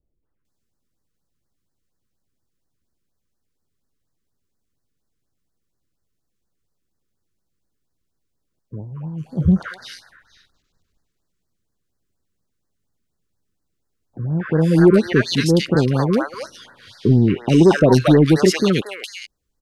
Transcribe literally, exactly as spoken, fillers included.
Oh, no, pero mira que sí lo he probado, y algo parecido, yo creo que